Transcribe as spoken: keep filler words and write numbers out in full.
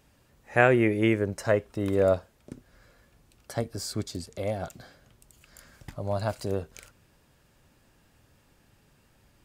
how you even take the uh, take the switches out. I might have to